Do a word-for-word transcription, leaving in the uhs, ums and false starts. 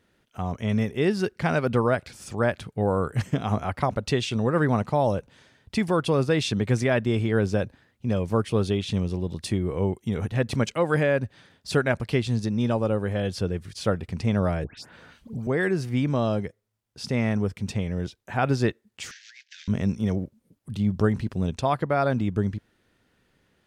Um, and it is kind of a direct threat or a competition, or whatever you want to call it, to virtualization, because the idea here is that, you know, virtualization was a little too, you know, it had too much overhead. Certain applications didn't need all that overhead, so they've started to containerize. Where does V MUG stand with containers? How does it treat them? And, you know, do you bring people in to talk about them? Do you bring people